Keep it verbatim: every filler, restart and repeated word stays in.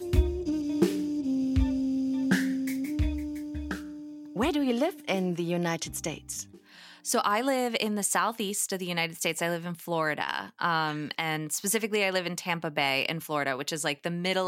Where do you live in the United States? So I live in the southeast of the United States. I live in Florida. Um, and specifically, I live in Tampa Bay in Florida, which is like the middle